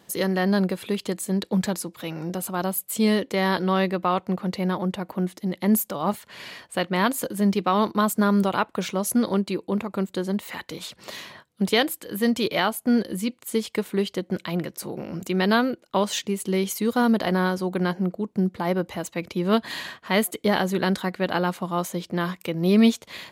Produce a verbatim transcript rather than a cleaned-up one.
aus ihren Ländern geflüchtet sind, unterzubringen. Das war das Ziel der neu gebauten Containerunterkunft in Ensdorf. Seit März sind die Baumaßnahmen dort abgeschlossen und die Unterkünfte sind fertig. Und jetzt sind die ersten siebzig Geflüchteten eingezogen. Die Männer, ausschließlich Syrer mit einer sogenannten guten Bleibeperspektive. Heißt, ihr Asylantrag wird aller Voraussicht nach genehmigt.